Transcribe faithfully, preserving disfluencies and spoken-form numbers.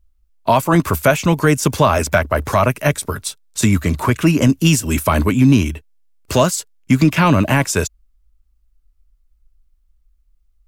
Offering professional-grade supplies backed by product experts so you can quickly and easily find what you need. Plus, you can count on access